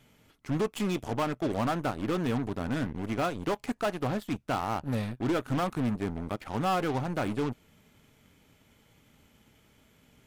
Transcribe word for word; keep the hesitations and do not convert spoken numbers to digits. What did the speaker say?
줄도층이 법안을 꼭 원한다 이런 내용보다는 우리가 이렇게까지도 할 수 있다. 네. 우리가 그만큼 이제 뭔가 변화하려고 한다 이 정도.